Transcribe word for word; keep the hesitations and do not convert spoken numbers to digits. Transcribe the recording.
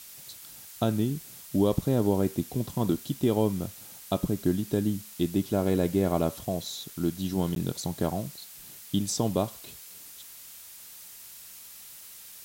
Année où, après avoir été contraint de quitter Rome après que l'Italie ait déclaré la guerre à la France le dix juin mille neuf cent quarante, il s'embarque